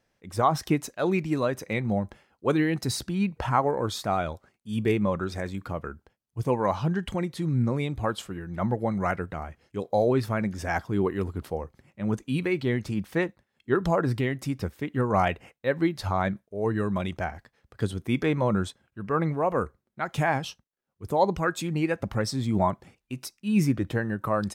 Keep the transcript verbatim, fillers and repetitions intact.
Exhaust kits, L E D lights, and more. Whether you're into speed, power, or style, eBay Motors has you covered. With over one hundred twenty-two million parts for your number one ride or die, you'll always find exactly what you're looking for. And with eBay Guaranteed Fit, your part is guaranteed to fit your ride every time or your money back. Because with eBay Motors, you're burning rubber, not cash. With all the parts you need at the prices you want, it's easy to turn your car into